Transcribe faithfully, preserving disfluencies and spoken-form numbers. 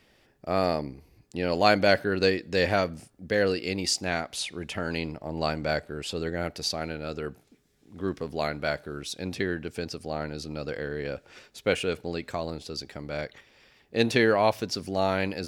Um, you know, linebacker, they, they have barely any snaps returning on linebackers, so they're going to have to sign another group of linebackers. Interior defensive line is another area, especially if Malik Collins doesn't come back. Interior offensive line is